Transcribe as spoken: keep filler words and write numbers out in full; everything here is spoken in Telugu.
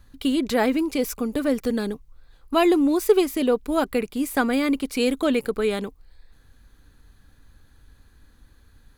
కి డ్రైవింగ్ చేసుకుంటూ వెళ్తున్నాను, వాళ్ళు మూసివేసేలోపు అక్కడికి సమయానికి చేరుకోలేకపోయాను.